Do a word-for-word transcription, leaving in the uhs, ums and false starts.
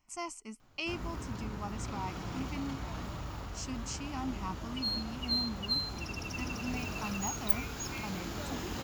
princess is able to do what is right, even should she unhappily be in a mood that would make another unable to do.